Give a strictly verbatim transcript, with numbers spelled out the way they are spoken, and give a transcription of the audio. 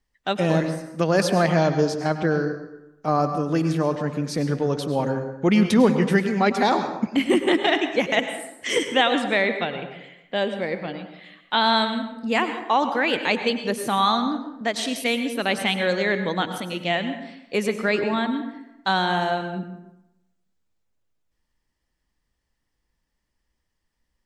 Of and course. The last one I have is after uh, the ladies are all drinking Sandra Bullock's water. What are you doing? You're drinking my towel. Yes, that was very funny. That was very funny. Um, yeah, all great. I think the song that she sings that I sang earlier and will not sing again is a great one. Um,